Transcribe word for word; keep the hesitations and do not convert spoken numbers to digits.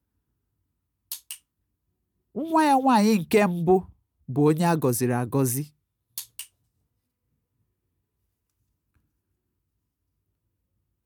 Nwa ya nwaanyị nke mbụ bụ onye a gọziri agọzi.